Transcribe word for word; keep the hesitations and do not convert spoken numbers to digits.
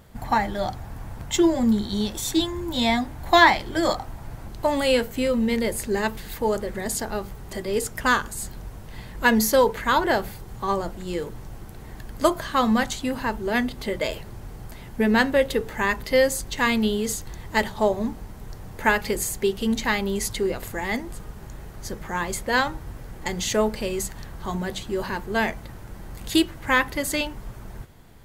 快乐，祝你新年快乐。Only a few minutes left for the rest of today's class. I'm so proud of all of you. Look how much you have learned today. Remember to practice Chinese at home. Practice speaking Chinese to your friends. Surprise them and showcase how much you have learned. Keep practicing.